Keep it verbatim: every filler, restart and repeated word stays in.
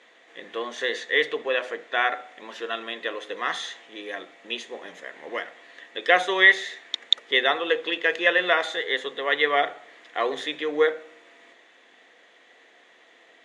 Entonces, esto puede afectar emocionalmente a los demás y al mismo enfermo. Bueno, el caso es que dándole clic aquí al enlace, eso te va a llevar a un sitio web